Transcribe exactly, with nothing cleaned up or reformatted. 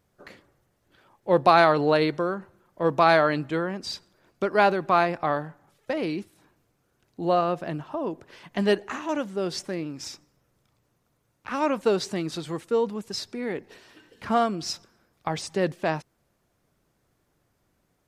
or by our labor or by our endurance, but rather by our faith, love, and hope. And that out of those things, out of those things, as we're filled with the Spirit, comes our steadfast